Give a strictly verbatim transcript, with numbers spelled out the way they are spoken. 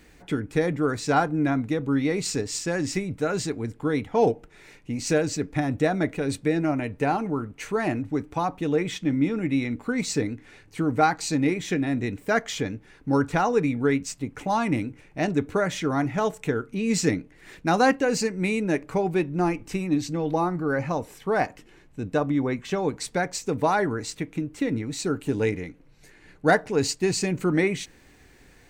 Doctor Tedros Adhanom Ghebreyesus says he does it with great hope. He says the pandemic has been on a downward trend with population immunity increasing through vaccination and infection, mortality rates declining, and the pressure on healthcare easing. Now, that doesn't mean that COVID nineteen is no longer a health threat. The W H O expects the virus to continue circulating. Reckless disinformation